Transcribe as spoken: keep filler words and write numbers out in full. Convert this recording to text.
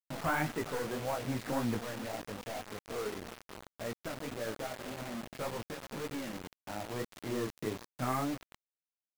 practical than what he's going to bring up in chapter three. It's something that has gotten him in trouble since the beginning, uh, which is his tongue.